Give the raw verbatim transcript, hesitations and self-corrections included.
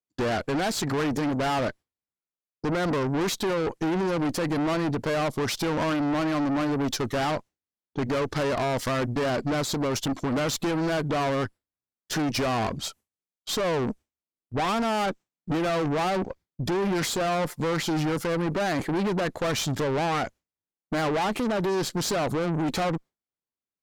debt. And that's the great thing about it. Remember, we're still, even though we're taking money to pay off, we're still earning money on the money that we took out to go pay off our debt. And that's the most important. That's giving that dollar two jobs. So why not, you know, why do it yourself versus your family bank? And we get that question a lot. Now, why can't I do this myself? Well, we talked